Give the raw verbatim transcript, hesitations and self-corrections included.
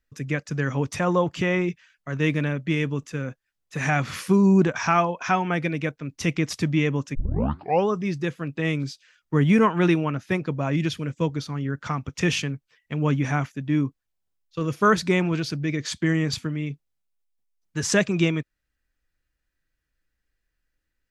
to get to their hotel okay? Are they going to be able to to have food? How how am I going to get them tickets to be able to work? All of these different things where you don't really want to think about. You just want to focus on your competition and what you have to do. So the first game was just a big experience for me. The second game